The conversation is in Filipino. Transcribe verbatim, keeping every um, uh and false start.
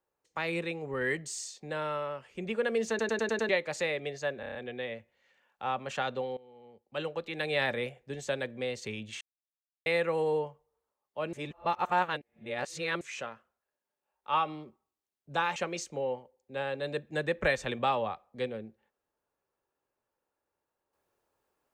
inspiring words na hindi ko na minsan kasi minsan ano na eh uh, masyadong malungkot yung nangyari dun sa nag-message. Pero on feel ba akakan niya siyam siya um dahil siya mismo na na, na depress halimbawa ganun.